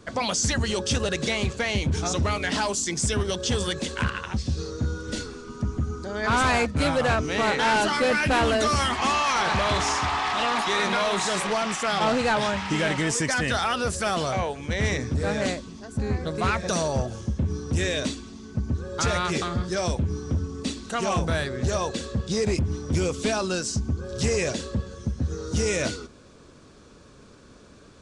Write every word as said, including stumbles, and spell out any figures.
If I'm a serial killer to gain fame, huh? Surround the house and serial killer. Ah. All right, give it up oh, for uh, Goodfellas. Get it, no, it's just one fella. Oh, he got one. He got to get his sixteen. Got the other fella. Oh man. Go yeah. ahead. The vato. Yeah. Check uh, it. Uh, Yo. Come Yo. on, baby. Yo. Get it. Goodfellas. Yeah. Yeah.